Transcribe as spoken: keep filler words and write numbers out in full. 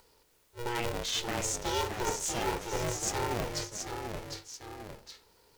Meine Schwester ist zerfällt.